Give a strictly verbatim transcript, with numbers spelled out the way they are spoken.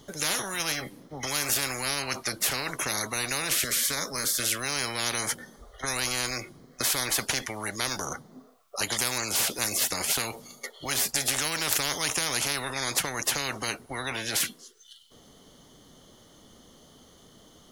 that really blends in well with the Toad crowd, but I noticed your set list is really a lot of throwing in the songs that people remember, like Villains and stuff. So was did you go into thought like that? Like, hey, we're going on tour with Toad, but we're going to just